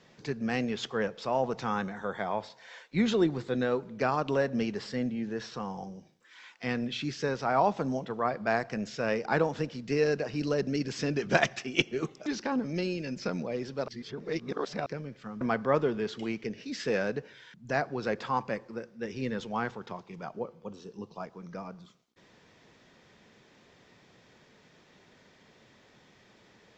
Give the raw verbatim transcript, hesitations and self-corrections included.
manuscripts all the time at her house, usually with the note, "God led me to send you this song." And she says, I often want to write back and say, "I don't think he did. He led me to send it back to you." It's kind of mean in some ways, but it's where it's coming from. My brother this week, and he said that was a topic that, that he and his wife were talking about. What, what does it look like when God's